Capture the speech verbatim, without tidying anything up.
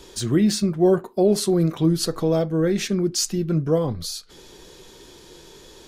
His recent work also includes a collaboration with Stephen Brahms.